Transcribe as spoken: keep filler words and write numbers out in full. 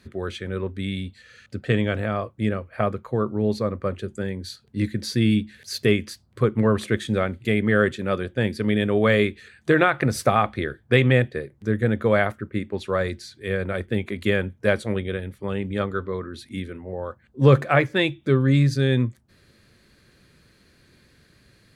abortion. It'll be, depending on how, you know, how the court rules on a bunch of things. You could see states put more restrictions on gay marriage and other things. I mean, in a way, they're not going to stop here. They meant it. They're going to go after people's rights. And I think, again, that's only going to inflame younger voters even more. Look, I think the reason